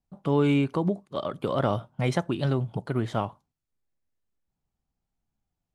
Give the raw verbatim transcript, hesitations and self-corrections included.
Tôi có book ở chỗ rồi, ngay sát biển luôn, một cái resort.